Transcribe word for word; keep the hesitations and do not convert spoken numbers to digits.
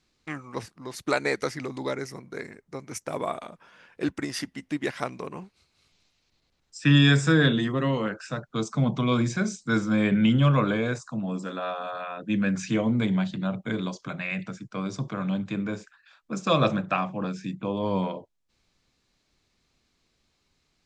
los, los planetas y los lugares donde, donde estaba el Principito y viajando, ¿no? Sí, ese libro, exacto, es como tú lo dices, desde niño lo lees como desde la dimensión de imaginarte los planetas y todo eso, pero no entiendes pues todas las metáforas y todo